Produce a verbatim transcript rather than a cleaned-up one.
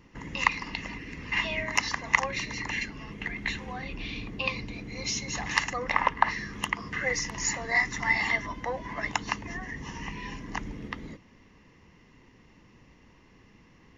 And here's the horses are still on bricks away. And this is a floating prison, so that's why I have a boat right here.